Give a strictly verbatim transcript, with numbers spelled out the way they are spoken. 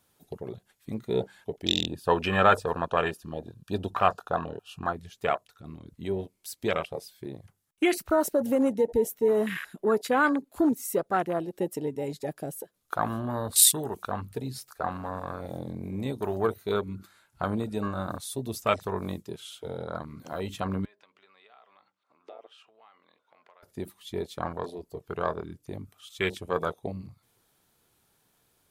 lucrurile. Fiindcă copiii sau generația următoare este mai educată ca noi și mai deșteaptă ca noi. Eu sper așa să fie. Ești proaspăt venit de peste ocean, cum ți se pare realitățile de aici de acasă? Cam sur, cam trist, cam negru, orică am venit din sudul Statelor Unite și aici am nimerit în plină iarnă, dar și oamenii, comparativ cu ceea ce am văzut o perioadă de timp și ceea ce văd acum,